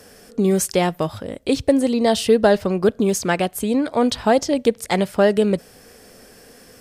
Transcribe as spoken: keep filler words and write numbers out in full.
News der Woche. Ich bin Selina Schöberl vom Good News Magazin und heute gibt's eine Folge mit